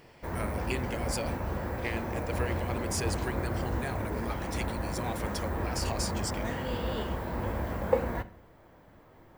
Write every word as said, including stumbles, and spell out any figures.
uh, in Gaza. And at the very bottom it says, bring them home now, and I will not be taking these off until the last hostages get